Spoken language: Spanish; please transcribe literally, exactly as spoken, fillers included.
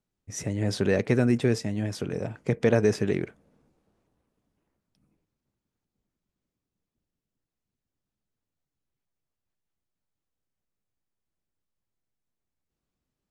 Cien años de soledad. ¿Qué te han dicho de Cien años de soledad? ¿Qué esperas de ese libro?